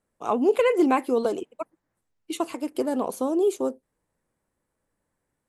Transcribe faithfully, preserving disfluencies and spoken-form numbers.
او ممكن انزل معاكي والله، لان برضه في شويه حاجات كده ناقصاني شويه.